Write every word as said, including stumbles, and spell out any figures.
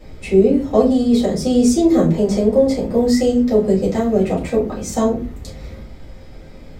主可以嘗試先行聘請工程公司到佢嘅單位作出維修。